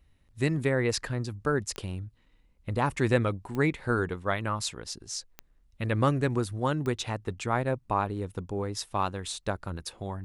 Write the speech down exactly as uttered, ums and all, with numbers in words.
Then various kinds of birds came, and after them a great herd of rhinoceroses, and among them was one which had the dried-up body of the boy's father stuck on its horn.